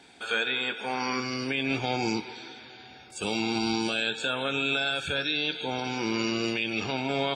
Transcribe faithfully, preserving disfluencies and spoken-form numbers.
فريق منهم ثم يتولى فريق منهم